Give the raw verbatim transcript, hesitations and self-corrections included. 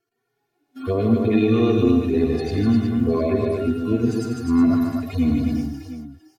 Todo un periodo de intervención por varias culturas más pequeñas.